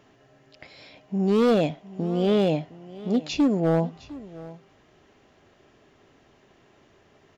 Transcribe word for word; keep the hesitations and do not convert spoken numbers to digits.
Не, не, ничего.